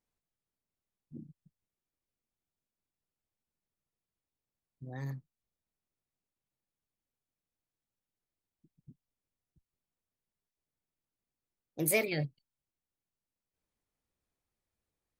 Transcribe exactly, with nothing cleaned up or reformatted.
Ah, ¿en serio?